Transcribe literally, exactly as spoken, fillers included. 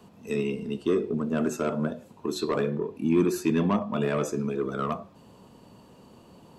ഇനി എനിക്ക് ഉമ്മൻചാണ്ടി സാറിനെ കുറിച്ച് പറയുമ്പോൾ ഈ ഒരു സിനിമ മലയാള സിനിമയിൽ വരണം.